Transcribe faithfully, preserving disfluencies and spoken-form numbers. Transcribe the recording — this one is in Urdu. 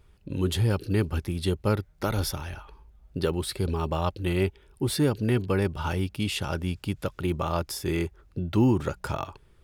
مجھے اپنے بھتیجے پر ترس آیا جب اس کے ماں باپ نے اسے اپنے بڑے بھائی کی شادی کی تقریبات سے دور رکھا۔